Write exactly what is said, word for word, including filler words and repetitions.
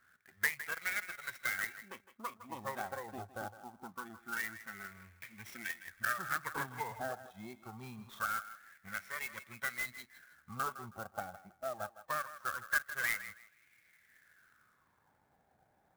Bentornati dalle stai. Un po' influenza nel segno. Purtroppo oggi comincia una serie di appuntamenti molto importanti alla Porta